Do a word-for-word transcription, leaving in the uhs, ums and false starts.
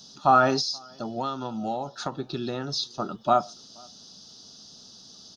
Spies the warmer, more tropical lands from above.